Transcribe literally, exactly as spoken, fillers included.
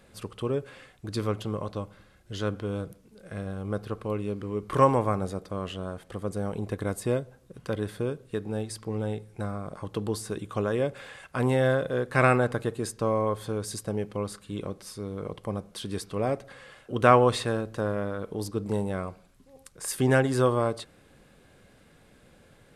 struktury, gdzie walczymy o to, żeby metropolie były promowane za to, że wprowadzają integrację, taryfy jednej, wspólnej na autobusy i koleje, a nie karane, tak jak jest to w systemie Polski od, od ponad trzydziestu lat. Udało się te uzgodnienia sfinalizować.